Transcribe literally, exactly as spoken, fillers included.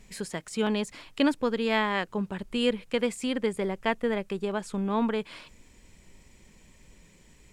sus acciones. ¿Qué nos podría compartir, qué decir desde la cátedra que lleva su nombre?